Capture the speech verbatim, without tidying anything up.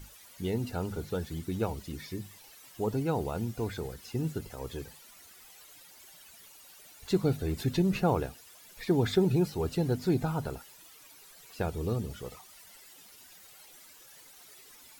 勉强可算是一个药剂师，我的药丸都是我亲自调制的。这块翡翠真漂亮，是我生平所见的最大的了，夏杜勒诺说道。